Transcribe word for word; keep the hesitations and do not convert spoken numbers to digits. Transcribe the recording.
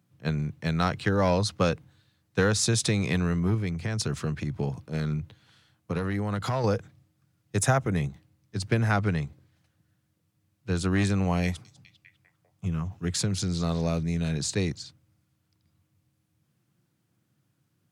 and, and not cure-alls, but they're assisting in removing cancer from people. And whatever you want to call it, it's happening. It's been happening. There's a reason why, you know, Rick Simpson's not allowed in the United States.